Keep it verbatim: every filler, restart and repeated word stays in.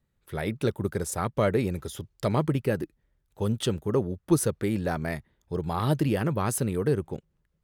ஃபிளைட்ல குடுக்கற சாப்பாடு எனக்கு சுத்தமா பிடிக்காது. கொஞ்சம் கூட உப்பு சப்பே இல்லாம ஒரு மாதிரியான வாசனையோட இருக்கும்.